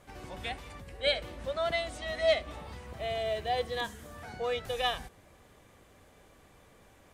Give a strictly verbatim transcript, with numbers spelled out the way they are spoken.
OK でこの練習で、えー、大事なポイントが